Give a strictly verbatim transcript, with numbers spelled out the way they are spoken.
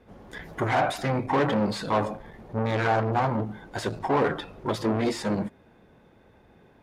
Perhaps the importance of Niranam as a port was the reason.